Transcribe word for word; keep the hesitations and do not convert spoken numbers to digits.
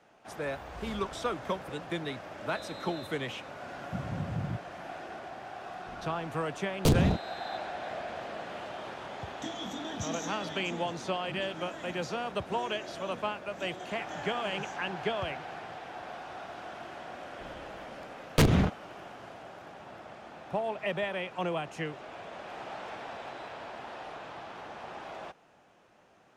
There, he looked so confident, didn't he? That's a cool finish. Time for a change then. Well, it has been one-sided, but they deserve the plaudits for the fact that they've kept going and going. Paul Ebere Onuachu.